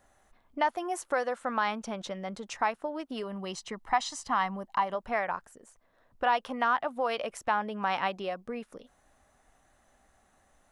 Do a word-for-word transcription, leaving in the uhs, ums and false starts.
Nothing is further from my intention than to trifle with you and waste your precious time with idle paradoxes, but I cannot avoid expounding my idea briefly.